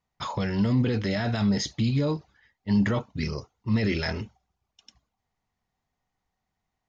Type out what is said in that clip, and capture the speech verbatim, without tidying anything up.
bajo el nombre de Adam Spiegel en Rockville, Maryland.